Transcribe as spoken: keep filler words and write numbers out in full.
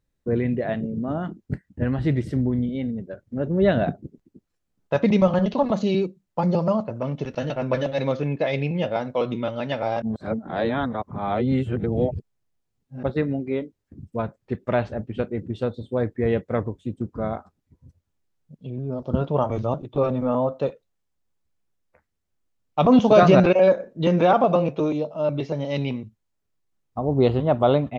Belinda anime dan masih disembunyiin gitu. Menurutmu ya nggak? Tapi di manganya itu kan masih panjang banget kan Bang ceritanya kan. Banyak yang dimasukin ke animenya kan kalau di manganya kan. Saya nggak hai sudah pasti mungkin buat dipres episode-episode sesuai biaya produksi juga. Iya, padahal itu rame banget itu anime A O T. Abang suka Suka nggak? genre genre apa Bang itu ya, eh, biasanya anime? Aku biasanya paling